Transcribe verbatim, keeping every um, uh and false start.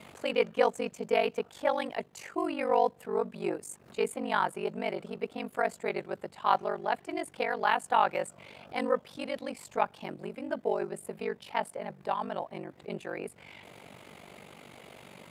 pleaded guilty today to killing a two-year-old through abuse. Jason Yazzie admitted he became frustrated with the toddler left in his care last August and repeatedly struck him, leaving the boy with severe chest and abdominal injuries.